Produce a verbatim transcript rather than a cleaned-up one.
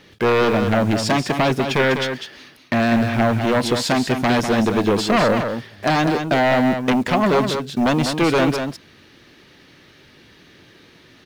Spirit and how he sanctifies the church, and how he also sanctifies the individual soul. And um, in college, many students